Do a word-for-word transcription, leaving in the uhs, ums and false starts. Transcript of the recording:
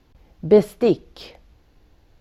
Bestick.